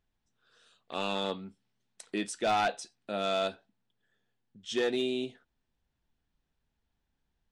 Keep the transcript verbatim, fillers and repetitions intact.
Um, it's got uh, Jenny